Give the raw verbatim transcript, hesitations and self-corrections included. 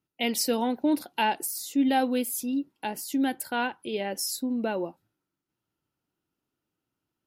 Elle se rencontre à Sulawesi, à Sumatra et à Sumbawa.